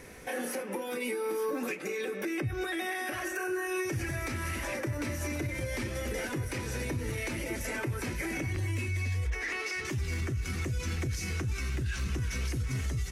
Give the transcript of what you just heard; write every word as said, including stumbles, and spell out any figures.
с собою, хоть не любимые, остановись, это насилие. Прямо скажи мне, тему закрыли.